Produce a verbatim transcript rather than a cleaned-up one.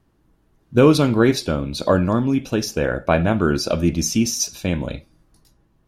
Those on gravestones are normally placed there by members of the deceased's family.